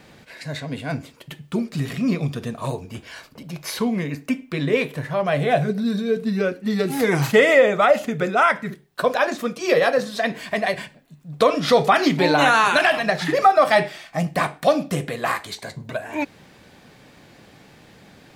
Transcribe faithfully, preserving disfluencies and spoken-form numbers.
Na, schau mich an. Dunkle Ringe unter den Augen. Die, die, die Zunge ist dick belegt. Da schau mal her. Dieser, dieser zähe, weiße Belag. Das kommt alles von dir. Ja, das ist ein, ein, ein Don Giovanni-Belag. Ja. Nein, nein, nein, schlimmer noch. Ein, ein Da Ponte-Belag ist das.